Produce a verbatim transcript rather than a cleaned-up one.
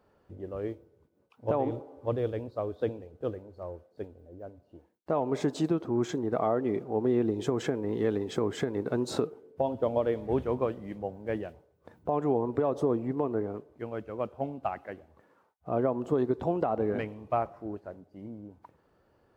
兒女，我哋我哋領受聖靈，都領受聖靈嘅恩賜。但我們是基督徒，是你的兒女，我們也領受聖靈，也領受聖靈的恩賜。幫助我哋唔好做個愚蒙嘅人，幫助我們不要做愚蒙的人，讓我哋做個通達嘅人。啊，讓我們做一個通達的人，明白父神旨意。